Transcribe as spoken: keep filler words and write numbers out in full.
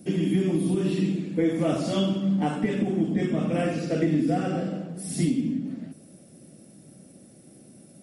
Vivemos hoje com a inflação até pouco tempo atrás estabilizada? Sim.